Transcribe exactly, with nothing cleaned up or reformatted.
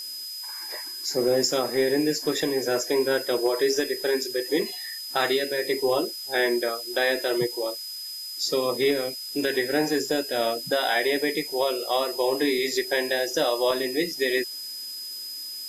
So guys, uh, here in this question is asking that uh, what is the difference between adiabatic wall and uh, diathermic wall. So here the difference is that uh, the adiabatic wall or boundary is defined as the wall in which there is